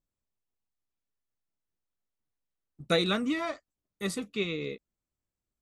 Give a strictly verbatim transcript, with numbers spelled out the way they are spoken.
Tailandia es el que